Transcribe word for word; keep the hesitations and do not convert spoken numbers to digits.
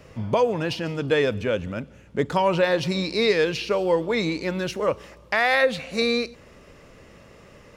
boldness in the day of judgment, because as He is, so are we in this world. As He